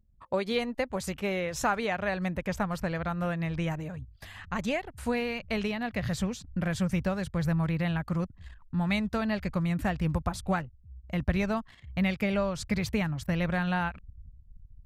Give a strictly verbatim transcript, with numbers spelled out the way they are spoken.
oyente, pues sí que sabía realmente que estamos celebrando en el día de hoy. Ayer fue el día en el que Jesús resucitó después de morir en la cruz, momento en el que comienza el tiempo pascual, el periodo en el que los cristianos celebran la